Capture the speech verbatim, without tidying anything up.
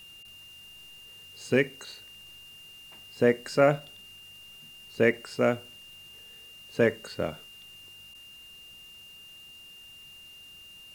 sex, sexa, sexa, sexa.